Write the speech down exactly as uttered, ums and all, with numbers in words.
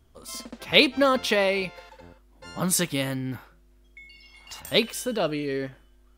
Cape Noche, once again, takes the W.